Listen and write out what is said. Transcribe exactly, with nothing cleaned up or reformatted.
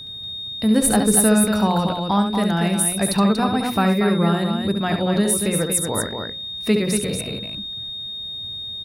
In this episode called On Thin Ice, I talk about my five-year run with my oldest favorite sport, figure skating.